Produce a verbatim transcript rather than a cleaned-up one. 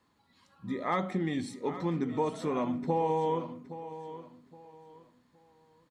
The alchemist opened the bottle and poured